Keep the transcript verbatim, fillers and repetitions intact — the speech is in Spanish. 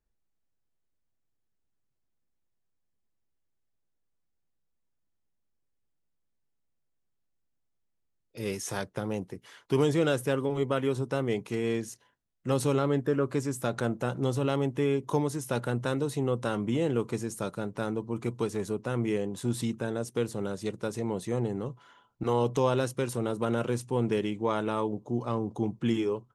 Exactamente. Tú mencionaste algo muy valioso también, que es no solamente lo que se está cantando, no solamente cómo se está cantando, sino también lo que se está cantando, porque pues eso también suscita en las personas ciertas emociones, ¿no? No todas las personas van a responder igual a un, cu- a un cumplido.